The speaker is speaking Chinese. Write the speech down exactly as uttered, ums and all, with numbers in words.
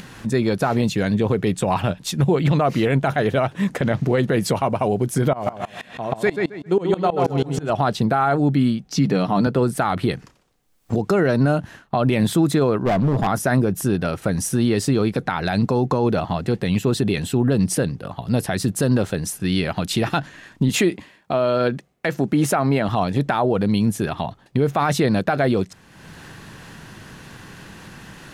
这个诈骗集团就会被抓了。如果用到别人，大概也可能不会被抓吧，我不知道。好，所以如果用到我的名字的话，请大家务必记得哈，那都是诈骗。我个人呢，哦，脸书只有阮慕骅三个字的粉丝页是有一个打蓝勾勾的哈，就等于说是脸书认证的哈，那才是真的粉丝页哈。其他你去呃 F B 上面哈，去打我的名字哈，你会发现呢，大概有